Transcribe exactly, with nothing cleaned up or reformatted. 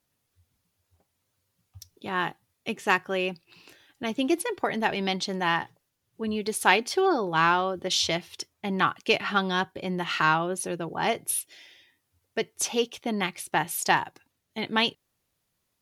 Yeah, exactly. And I think it's important that we mention that when you decide to allow the shift and not get hung up in the hows or the whats, but take the next best step. And it might